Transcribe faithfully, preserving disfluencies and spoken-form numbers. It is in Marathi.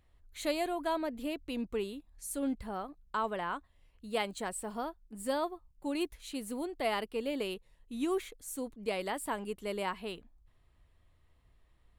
क्षयरोगामध्ये पिंपळी, सुंठ, आवळा यांच्यासह जव, कुळीथ शिजवून तयार केलेले यूष सूप द्यायला सांगितलेले आहे.